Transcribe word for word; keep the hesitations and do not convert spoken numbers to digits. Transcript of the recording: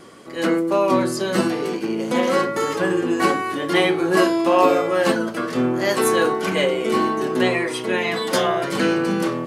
A force of me had to move to neighborhood bar. Well, that's okay. The mayor's grandpa, he